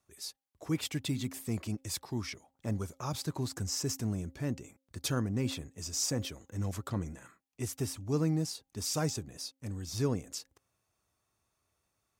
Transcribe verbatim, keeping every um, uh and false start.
Quick strategic thinking is crucial, and with obstacles consistently impending, determination is essential in overcoming them. It's this willingness, decisiveness, and resilience